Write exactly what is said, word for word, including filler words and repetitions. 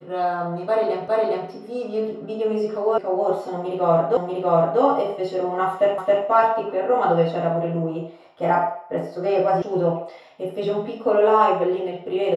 mi pare gli, pare gli M T V Video Music Awards, non mi ricordo, non mi ricordo, e fecero un after, after party qui a Roma dove c'era pure lui, che era pressoché quasi chiuso, e fece un piccolo live lì nel privé